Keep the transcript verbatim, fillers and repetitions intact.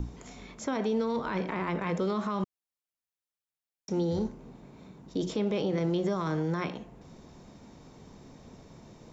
So I didn't know, I, I, I don't know how me. He came back in the middle of the night.